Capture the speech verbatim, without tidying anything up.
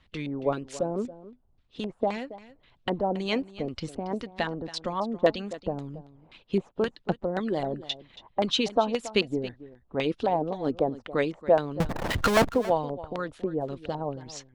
"Do you want some?" he said, and on the instant his hand had found a strong jutting stone, his foot a firm ledge, and she saw his figure, grey flannel against grey stone, go up the wall towards the yellow flowers.